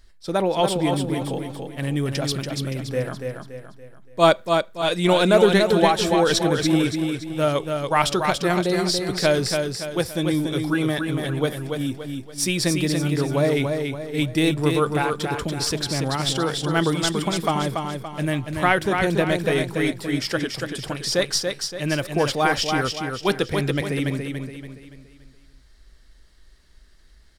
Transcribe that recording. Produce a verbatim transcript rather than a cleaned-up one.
So that'll so also that'll be a new vehicle, vehicle and a new adjustment being made there. there. But, but uh, you know, uh, another, you know, another day to watch for is going to be the, the roster cut down days, because, because with the new agreement and, and with the season getting underway, they did revert back to the twenty-six man roster. Remember, it used to be twenty-five, and then prior to the pandemic, they agreed to stretch it to twenty-six, and then, of course, last year, with the pandemic, they even